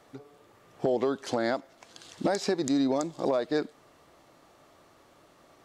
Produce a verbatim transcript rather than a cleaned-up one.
holder clamp. Nice heavy duty one, I like it.